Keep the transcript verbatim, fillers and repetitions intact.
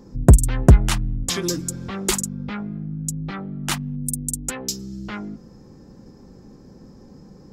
Chillin'.